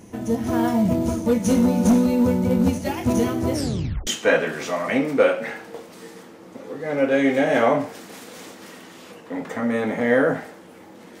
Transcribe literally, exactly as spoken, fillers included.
To hide. Where did we do? Where did we start down there? Feathers on him, but what we're gonna do now, I'm gonna come in here